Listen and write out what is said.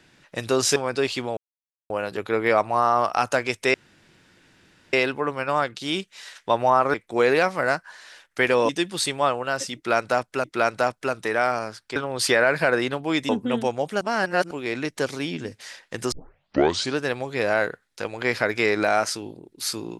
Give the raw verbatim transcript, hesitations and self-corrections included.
Entonces en un momento dijimos, bueno, yo creo que vamos a, hasta que esté él por lo menos aquí, vamos a dar cuelgas, ¿verdad? Pero y pusimos algunas así plantas, pla- plantas, planteras que anunciara al jardín un poquitito. No Ujú. podemos plantar nada porque él es terrible. Entonces, sí le tenemos que dar, tenemos que dejar que él haga su, su